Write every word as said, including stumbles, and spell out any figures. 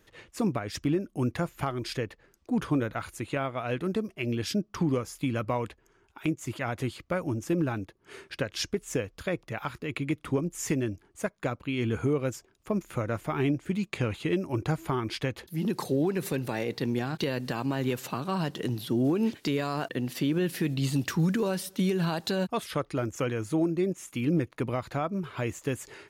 Zum Beispiel in Unterfarnstedt, gut hundertachtzig Jahre alt und im englischen Tudor-Stil erbaut. Einzigartig bei uns im Land. Statt Spitze trägt der achteckige Turm Zinnen, sagt Gabriele Höres vom Förderverein für die Kirche in Unterfarnstedt. Wie eine Krone von weitem, ja. Der damalige Pfarrer hat einen Sohn, der ein Faible für diesen Tudor-Stil hatte. Aus Schottland soll der Sohn den Stil mitgebracht haben, heißt es.